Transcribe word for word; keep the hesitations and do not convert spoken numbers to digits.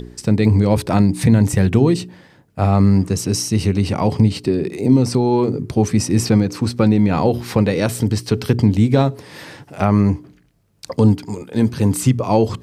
Dann denken wir oft an finanziell durch. Ähm, das ist sicherlich auch nicht äh, immer so. Profis ist, wenn wir jetzt Fußball nehmen, ja auch von der ersten bis zur dritten Liga. Ähm, und im Prinzip auch